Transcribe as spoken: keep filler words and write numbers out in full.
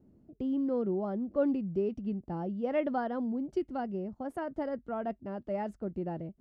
ಟೀಮ್ನೋರು ಅನ್ಕೊಂಡಿದ್ ಡೇಟ್‌ಗಿಂತ ಎರಡ್ ವಾರ ಮುಂಚಿತ್ವಾಗೇ ಹೊಸ ಥರದ್ ಪ್ರಾಡಕ್ಟ್‌ನ ತಯಾರ್ಸ್ಕೊಟ್ಟಿದಾರೆ.